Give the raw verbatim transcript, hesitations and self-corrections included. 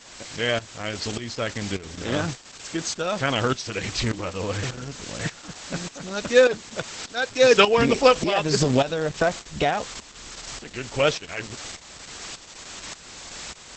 Yeah, it's the least I can do. Yeah, yeah, it's good stuff. Kind of hurts today, too, by the way. Oh, boy. It's not good. Not good. Still wearing the flip-flops. Yeah, does the weather affect gout? That's a good question. I...